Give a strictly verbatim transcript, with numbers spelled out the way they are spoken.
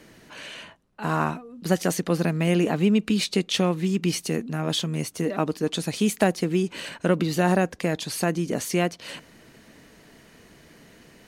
A zatiaľ si pozriem maily a vy mi píšte, čo vy by ste na vašom mieste, alebo teda čo sa chystáte vy robiť v záhradke a čo sadiť a siať.